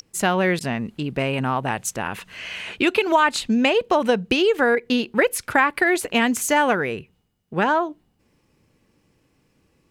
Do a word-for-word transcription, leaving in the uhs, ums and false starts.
sellers and eBay and all that stuff. You can watch Maple the beaver eat Ritz crackers and celery. Well,